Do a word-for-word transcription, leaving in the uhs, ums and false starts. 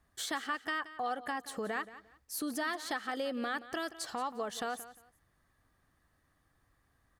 शाहका अर्का छोरा सुजा शाहले मात्र छ वर्ष